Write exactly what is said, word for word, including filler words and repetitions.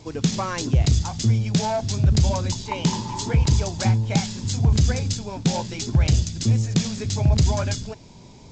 to find yet. I'll free you all from the ball and chain. These radio rat cats are too afraid to involve their brains. This is music from a broader plane.